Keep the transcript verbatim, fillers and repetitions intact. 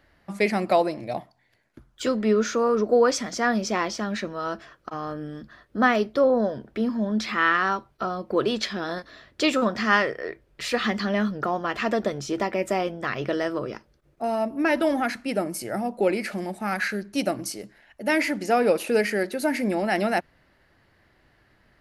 非常高的饮料。就比如说，如果我想象一下，像什么，嗯，脉动、冰红茶、呃，果粒橙这种，它呃是含糖量很高吗？它的等级大概在哪一个 level 呀？呃，脉动的话是 B 等级，然后果粒橙的话是 D 等级。但是比较有趣的是，就算是牛奶，牛奶